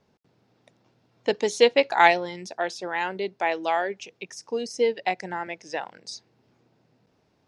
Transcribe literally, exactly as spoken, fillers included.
The Pacific Islands are surrounded by large exclusive economic zones.